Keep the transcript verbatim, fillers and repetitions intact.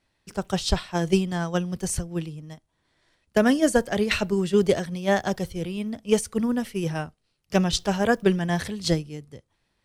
التقى الشحاذين والمتسولين. تميزت أريحة بوجود أغنياء كثيرين يسكنون فيها، كما اشتهرت بالمناخ الجيد.